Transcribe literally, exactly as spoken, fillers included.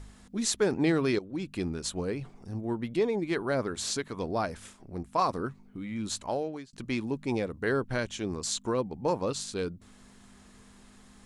We spent nearly a week in this way, and were beginning to get rather sick of the life, when Father, who used always to be looking at a bare patch in the scrub above us, said,